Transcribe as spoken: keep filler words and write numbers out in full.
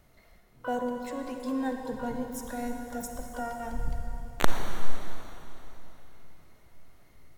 Баруучу Регина Дубовицкая тастыктаган.